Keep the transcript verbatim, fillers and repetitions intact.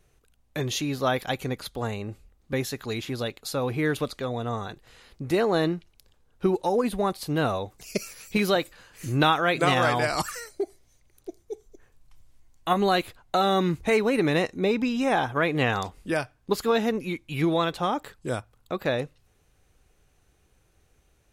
And she's like, I can explain. Basically, she's like, so here's what's going on. Dylan, who always wants to know, he's like, not right not now. Not right now. I'm like, um, hey, wait a minute. Maybe, yeah, right now. Yeah. Let's go ahead and... You, you want to talk? Yeah. Okay.